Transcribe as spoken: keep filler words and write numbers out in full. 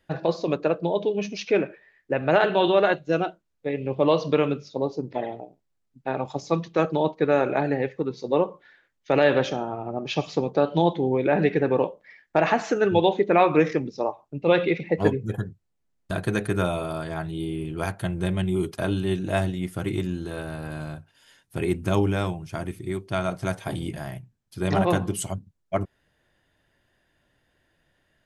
هتخصم من الثلاث نقط ومش مشكله. لما لقى الموضوع لا اتزنق، بانه خلاص بيراميدز خلاص، انت انت لو خصمت الثلاث نقط كده الاهلي هيفقد الصداره. فلا يا باشا، انا مش هخصم الثلاث نقط والاهلي كده براء. فانا حاسس ان الموضوع فيه تلاعب رخم بصراحه. انت رايك ايه في الحته هو دي؟ كده كده، لا كده كده. يعني الواحد كان دايما يتقال الاهلي فريق ال فريق الدوله ومش عارف ايه وبتاع، لا طلعت حقيقه يعني. كنت دايما اكدب اه. صحابي